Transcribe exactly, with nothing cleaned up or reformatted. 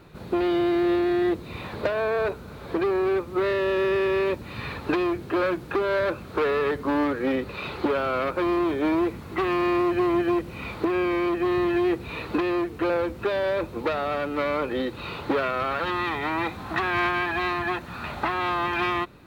Banari ya